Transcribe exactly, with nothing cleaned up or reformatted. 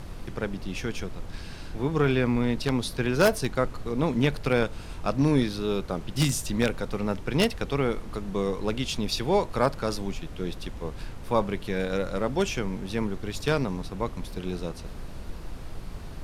и пробить, еще что-то. Выбрали мы тему стерилизации как, ну, некоторые, одну из там пятидесяти мер, которые надо принять, которые как бы логичнее всего кратко озвучить. То есть, типа, фабрики рабочим, землю крестьянам, а собакам стерилизация.